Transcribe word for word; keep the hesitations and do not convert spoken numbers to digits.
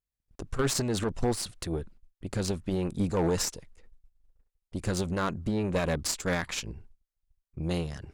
The person is repulsive to it because of being egoistic, because of not being that abstraction, man.